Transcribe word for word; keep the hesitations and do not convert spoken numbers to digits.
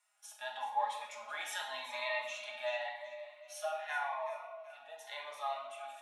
Spindlehorse, which recently managed to get somehow convinced Amazon to